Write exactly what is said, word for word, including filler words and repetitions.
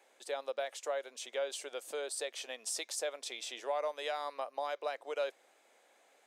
Down the back straight, and she goes through the first section in six seventy. She's right on the arm, My Black Widow.